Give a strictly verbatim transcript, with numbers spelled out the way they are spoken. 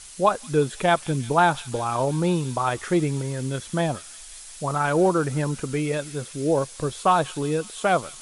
What does Captain Blastblow mean by treating me in this manner, when I ordered him to be at this wharf precisely at seven?